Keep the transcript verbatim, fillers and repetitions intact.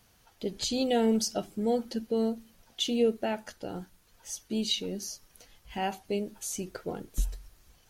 The genomes of multiple "Geobacter" species have been sequenced.